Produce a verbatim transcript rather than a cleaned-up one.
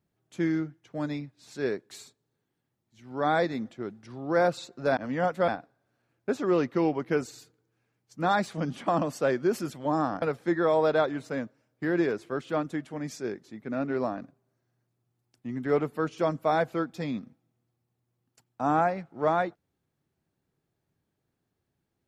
two twenty-six. He's writing to address that. I mean, you're not trying. This is really cool because it's nice when John will say, this is why. To figure all that out, you're saying, here it is, First John two twenty-six. You can underline it. You can go to First John five thirteen. I write